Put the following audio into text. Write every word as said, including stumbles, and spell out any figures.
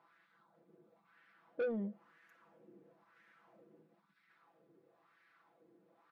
응.